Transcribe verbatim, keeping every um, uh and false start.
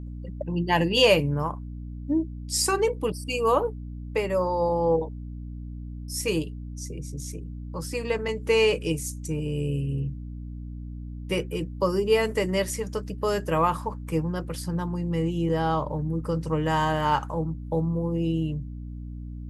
terminar bien, ¿no? Mm, Son impulsivos, pero sí, sí, sí, sí. Posiblemente este, te- eh, podrían tener cierto tipo de trabajos que una persona muy medida o muy controlada o, o muy